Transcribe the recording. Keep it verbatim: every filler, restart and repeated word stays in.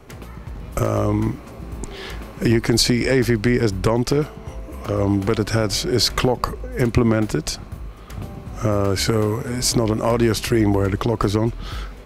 Um, you can see A V B as Dante, um, but it has its clock implemented. Uh, so it's not an audio stream where the clock is on,